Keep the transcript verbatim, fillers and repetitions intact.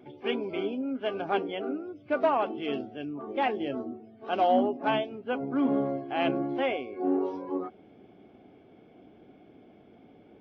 string beans and onions, cabbages and scallions, and all kinds of fruit, and say,